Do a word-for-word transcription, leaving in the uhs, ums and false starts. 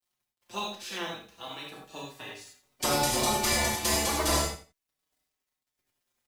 PogChamp, I'll make a pog face.